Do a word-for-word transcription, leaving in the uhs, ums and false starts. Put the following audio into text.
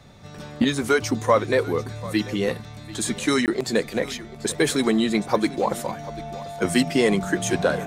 Use a virtual private network, V P N, to secure your internet connection, especially when using public Wi-Fi. A V P N encrypts your data